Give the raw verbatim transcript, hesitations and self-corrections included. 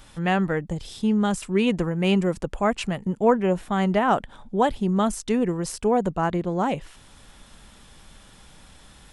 remembered that he must read the remainder of the parchment in order to find out what he must do to restore the body to life.